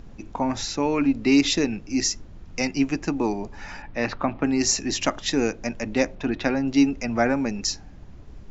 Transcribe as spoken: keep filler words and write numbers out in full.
consolidation is inevitable as companies restructure and adapt to the challenging environment.